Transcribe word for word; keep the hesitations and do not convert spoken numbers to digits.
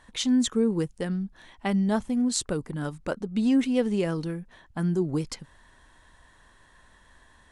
Actions grew with them, and nothing was spoken of but the beauty of the elder and the wit.